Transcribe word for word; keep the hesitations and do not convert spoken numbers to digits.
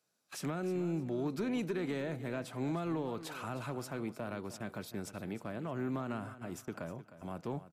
하지만 모든 이들에게 내가 정말로 잘하고 살고 있다라고 생각할 수 있는 사람이 과연 얼마나 있을까요? 아마도